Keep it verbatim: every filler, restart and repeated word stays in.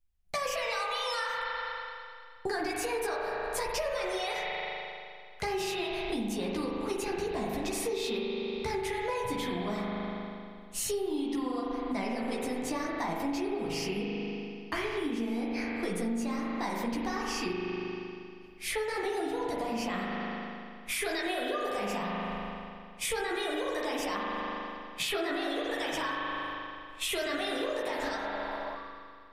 大圣饶命啊！我的剑走咋这么黏？但是敏捷度会降低百分之四十，但追妹子除外。性欲度，男人会增加百分之五十，而女人会增加百分之八十。说那没有用的干啥？说那没有用的干啥？说那没有用的干啥？说那没有用的干啥？说那没有用的干啥？